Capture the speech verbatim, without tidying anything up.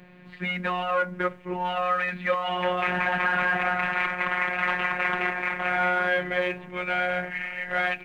Senor, the floor is yours. It's what I right